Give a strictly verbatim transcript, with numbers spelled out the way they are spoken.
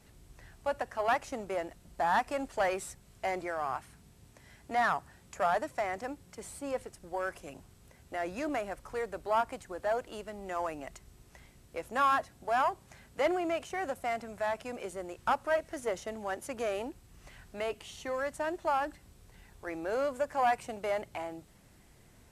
Put the collection bin back in place and you're off. Now, try the Phantom to see if it's working. Now, you may have cleared the blockage without even knowing it. If not, well, then we make sure the Phantom vacuum is in the upright position once again. Make sure it's unplugged. Remove the collection bin and